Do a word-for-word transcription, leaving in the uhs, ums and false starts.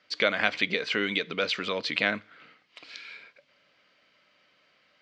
It's going to have to get through and get the best results you can.